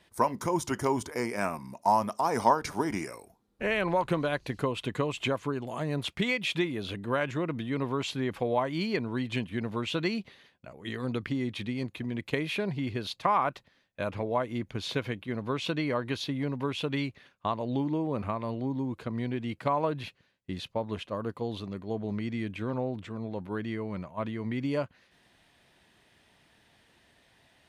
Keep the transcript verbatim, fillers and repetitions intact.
from Coast to Coast A M on iHeartRadio. And welcome back to Coast to Coast. Jeffrey Lyons, P H D, is a graduate of the University of Hawaii and Regent University. Now, he earned a P H D in communication. He has taught at Hawaii Pacific University, Argosy University, Honolulu, and Honolulu Community College. He's published articles in the Global Media Journal, Journal of Radio and Audio Media.